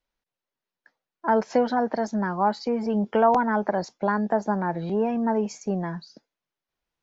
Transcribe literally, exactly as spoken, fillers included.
Els seus altres negocis inclouen altres plantes d'energia i medicines.